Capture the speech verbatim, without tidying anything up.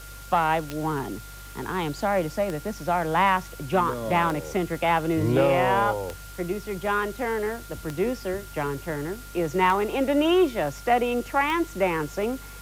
five one. And I am sorry to say that this is our last jaunt no. down eccentric avenues. No. Yeah. Producer John Turner, the producer, John Turner, is now in Indonesia studying trance dancing